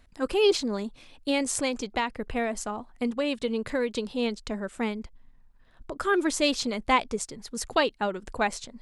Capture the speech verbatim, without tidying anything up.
Occasionally, Anne slanted back her parasol and waved an encouraging hand to her friend. But conversation at that distance was quite out of the question.